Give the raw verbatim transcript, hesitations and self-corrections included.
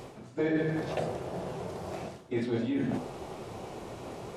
Fifth is with you.